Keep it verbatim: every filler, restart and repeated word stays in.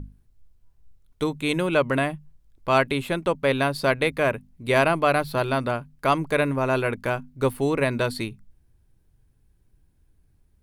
ਤੂੰ ਕੀਹਨੂੰ ਲੱਭਣੈ? ਪਾਰਟੀਸ਼ਨ ਤੋਂ ਪਹਿਲਾਂ ਸਾਡੇ ਘਰ ਗਿਆਰਾਂ ਬਾਰਾਂ ਸਾਲਾਂ ਦਾ ਕੰਮ ਕਰਨ ਵਾਲਾ ਲੜਕਾ ਗ਼ਫੂਰ ਰਹਿੰਦਾ ਸੀ.